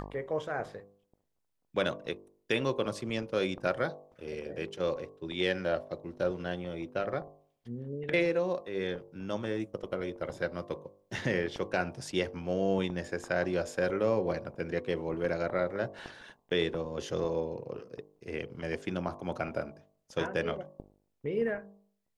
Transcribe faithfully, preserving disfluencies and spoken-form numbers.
¿Qué cosa hace? Bueno, eh, tengo conocimiento de guitarra. Eh, okay. De hecho, estudié en la facultad un año de guitarra. Mira. Pero eh, no me dedico a tocar la guitarra, o sea, no toco. Yo canto, si es muy necesario hacerlo, bueno, tendría que volver a agarrarla, pero yo eh, me defino más como cantante, soy ah, tenor. Mira, mira,